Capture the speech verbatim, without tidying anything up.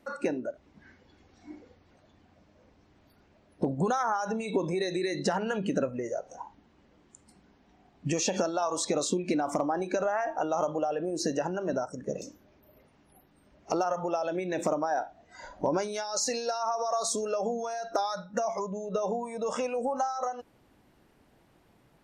के अंदर। तो गुनाह आदमी को धीरे धीरे जहन्नम की तरफ ले जाता है। जो शख्स अल्लाह और उसके रसूल की नाफरमानी कर रहा है, अल्लाह रब्बुल आलमीन उसे जहन्नम में दाखिल करेंगे। अल्लाह रब्बुल आलमीन ने फरमाया, वमन यासिल्लाह व रसूलहु व यतअद्दा हुदूदहु युदखिलहु नारन